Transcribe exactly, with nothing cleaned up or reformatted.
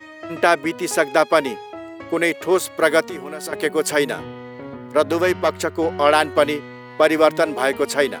घण्टा बितिसक्दा पनि कुनै ठोस प्रगति हुन सकेको छैन र दुवै पक्षको अडान पनि परिवर्तन भएको छैन।